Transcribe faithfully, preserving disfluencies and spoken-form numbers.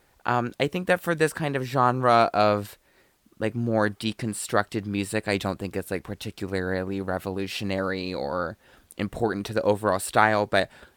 Um, I think that for this kind of genre of like more deconstructed music, I don't think it's like particularly revolutionary or important to the overall style, but